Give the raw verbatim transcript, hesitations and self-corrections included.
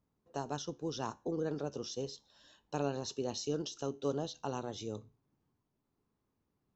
va suposar un gran retrocés per a les aspiracions teutones a la regió.